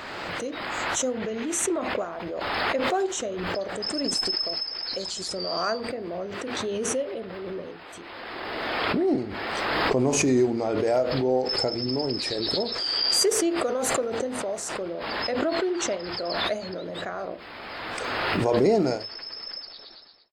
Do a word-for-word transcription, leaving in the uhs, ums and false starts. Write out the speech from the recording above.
c'è un bellissimo acquario e poi c'è il porto turistico e ci sono anche molte chiese e monumenti. Mm. Conosci un albergo carino in centro? Sì, sì, conosco l'Hotel Foscolo, è proprio in centro e non è caro. Va bene.